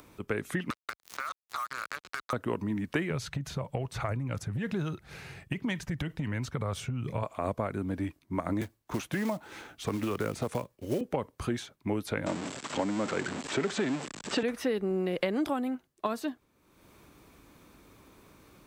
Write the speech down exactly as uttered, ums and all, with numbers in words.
bag film har gjort mine idéer, skitser og tegninger til virkelighed. Ikke mindst de dygtige mennesker, der har syet og arbejdet med de mange kostymer. Sådan lyder det altså fra Robert-prismodtageren, dronning Margrethe. Tillykke til hende. Tillykke til den anden dronning også.